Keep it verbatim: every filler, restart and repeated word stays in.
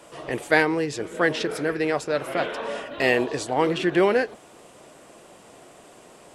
and families and friendships and everything else to that effect. And as long as you're doing it,